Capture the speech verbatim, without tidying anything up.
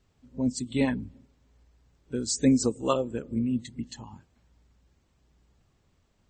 once again, those things of love that we need to be taught.